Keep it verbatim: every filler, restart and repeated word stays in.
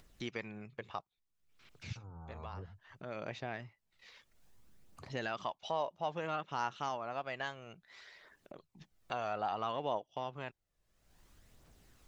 จีเป็นเป็นผับอ๋เป็นบาร์อเออใช่เสร็จแล้วเขาพ่อพ่อเพื่อนก็พาเข้าแล้วก็ไปนั่งเออเราเราก็บอกพ่อเพื่อน